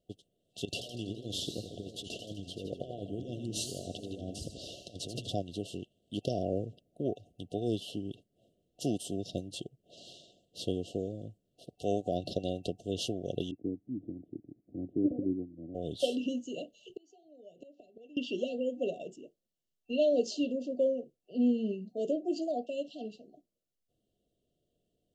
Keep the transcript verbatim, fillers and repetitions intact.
只挑你认识的，或者只挑你觉得哦有点意思啊这个样子，但总体上你就是一带而过，你不会去驻足很久。所以说博物馆可能都不会是我的一个必经之地，可能只有特别有名的我去。我理解，就像我对法国历史压根儿不了解，你让我去卢浮宫，嗯，我都不知道该看什么。